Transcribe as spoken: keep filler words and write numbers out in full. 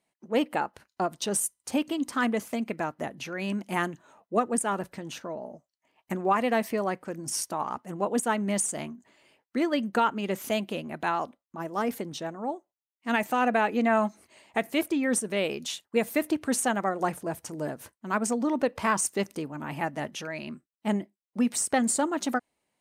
wake up of just taking time to think about that dream and what was out of control and why did I feel I couldn't stop and what was I missing, really got me to thinking about my life in general. And I thought about, you know, at fifty years of age, we have fifty percent of our life left to live. And I was a little bit past fifty when I had that dream. And we spend so much of our